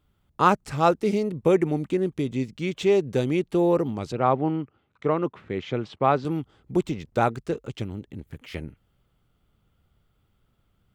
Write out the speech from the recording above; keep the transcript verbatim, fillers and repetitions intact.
اتھ حالتہِ ہٕنٛدۍ بٔڑۍ مُمکِنہٕ پیچیدگیٚ چھےٚ دٲیمی طور مٔزراوُن، کرونِک فیشل سپازم، بٕتھِچ دگ، تہٕ أچھن ہُنٛد انفیکشن۔